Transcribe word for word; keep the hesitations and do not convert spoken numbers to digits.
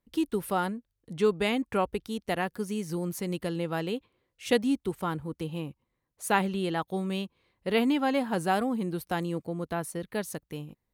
کی طوفان جو بین ٹراپیکی تراکزی زون سے نکلنے والے شدید طوفان ہوتے ہیں ساحلی علاقوں میں رہنے والے ہزاروں ہندوستانیوں کو متاثر کر سکتے ہیں۔